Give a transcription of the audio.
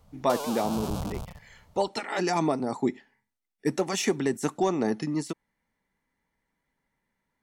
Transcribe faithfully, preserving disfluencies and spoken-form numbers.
Бать ляма рублей. Полтора ляма, нахуй. Это вообще, блядь, законно? Это не законно.